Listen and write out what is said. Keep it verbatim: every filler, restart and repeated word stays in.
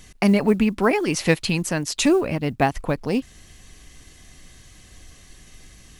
And it would be Braley's fifteen cents too, added Beth quickly.